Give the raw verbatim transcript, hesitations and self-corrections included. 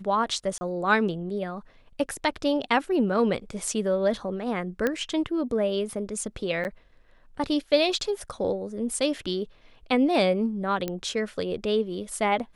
watched this alarming meal, expecting every moment to see the little man burst into a blaze and disappear. But he finished his coals in safety, and then, nodding cheerfully at Davy, said,